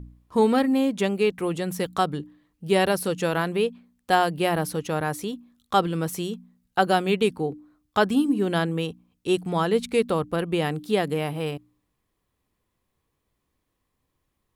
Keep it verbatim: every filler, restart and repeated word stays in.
Humour نے جنگ ٹروجن سے قبل گیارہ سو چورانوے تا گیارہ سو چوراسی قبل مسیح اگامیڈے کو قدیم یونان میں ایک معالج کے طور پر بیان کیا گیا ہے ۔